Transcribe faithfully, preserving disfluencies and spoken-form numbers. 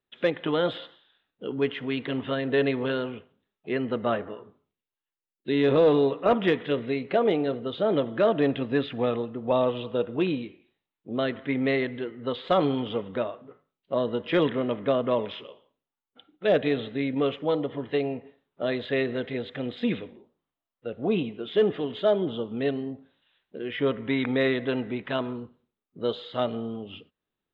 Speak to us, which we can find anywhere in the Bible. The whole object of the coming of the Son of God into this world was that we might be made the sons of God, or the children of God also. That is the most wonderful thing, I say, that is conceivable, that we, the sinful sons of men, should be made and become the sons